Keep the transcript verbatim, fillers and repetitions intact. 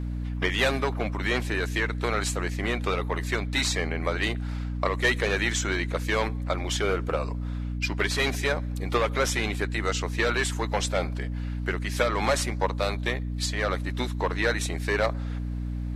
mediando con prudencia y acierto en el establecimiento de la colección Thyssen en Madrid, a lo que hay que añadir su dedicación al Museo del Prado. Su presencia en toda clase de iniciativas sociales fue constante, pero quizá lo más importante sea la actitud cordial y sincera